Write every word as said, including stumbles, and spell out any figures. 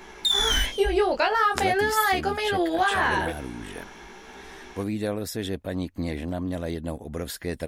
อยู่ๆก็ลามไปเรื่องอะไรก็ไม่รู้อ่ะ Povídalo se, že paní kněžna měla jednou obrovské